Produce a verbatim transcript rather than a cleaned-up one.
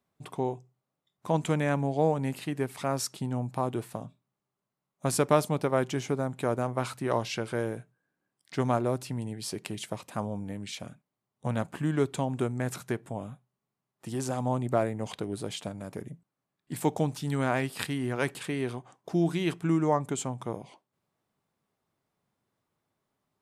Quand on est amoureux, on écrit des phrases qui n'ont pas de fin. و سپس متوجه شدم که آدم وقتی عاشقه جملاتی می نویسه که هیچ وقت تمام نمیشن. On n'a plus le temps de mettre des points. دیگه زمانی برای نقطه گذاشتن نداریم. Il faut continuer à écrire, écrire, courir plus loin que son corps.